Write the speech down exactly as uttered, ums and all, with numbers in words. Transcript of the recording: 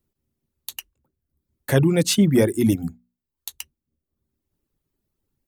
Kaduna Cibiyar Ilimi.